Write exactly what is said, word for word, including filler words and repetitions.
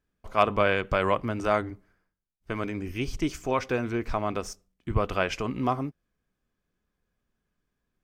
gerade bei, bei Rodman sagen, wenn man den richtig vorstellen will, kann man das über drei Stunden machen.